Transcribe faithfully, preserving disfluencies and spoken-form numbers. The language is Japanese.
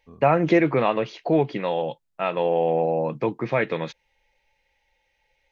ダンケルクのあの飛行機の、あのードッグファイトの